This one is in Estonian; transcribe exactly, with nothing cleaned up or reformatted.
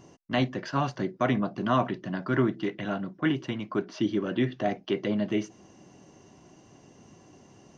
Näiteks aastaid parimate naabritena kõrvuti elanud politseinikud sihivad ühtäkki teineteist